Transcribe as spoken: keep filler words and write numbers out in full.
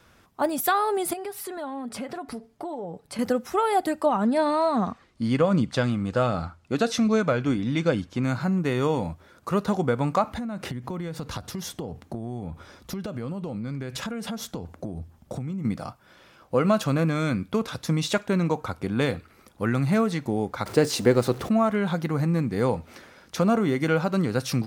아니 싸움이 생겼으면 제대로 붙고 제대로 풀어야 될 거 아니야. 이런 입장입니다. 여자친구의 말도 일리가 있기는 한데요. 그렇다고 매번 카페나 길거리에서 다툴 수도 없고 둘 다 면허도 없는데 차를 살 수도 없고 고민입니다. 얼마 전에는 또 다툼이 시작되는 것 같길래 얼른 헤어지고 각자 집에 가서 통화를 하기로 했는데요. 전화로 얘기를 하던 여자친구가